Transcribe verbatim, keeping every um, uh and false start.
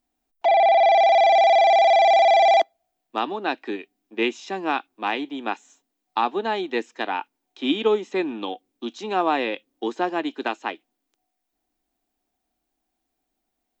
まもなく列車が参ります。危ないですから黄色い線の内側へお下がりください。